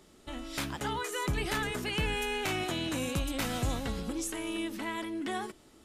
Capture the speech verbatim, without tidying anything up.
I know exactly how you feel when you say you've had enough.